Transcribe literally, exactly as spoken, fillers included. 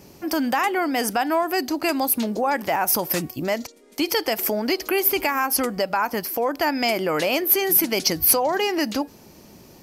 të ndalur mes banorëve duke mos munguar dhe as ofendimet. Ditët e fundit, Kristi ka hasur debatet forta me Lorencin si dhe qetësorin dhe duke